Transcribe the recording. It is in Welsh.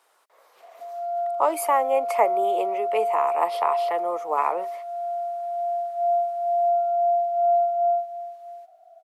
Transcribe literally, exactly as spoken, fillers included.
Oes angen tynnu unrhyw beth arall allan o'r wal?